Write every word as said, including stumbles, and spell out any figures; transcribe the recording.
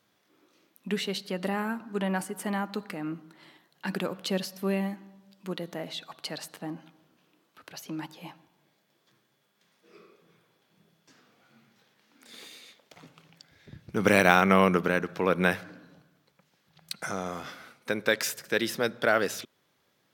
Duše štědrá bude nasycená tukem a kdo občerstvuje, bude též občerstven. Poprosím Matěje. Dobré ráno, dobré dopoledne. Ten text, který jsme právě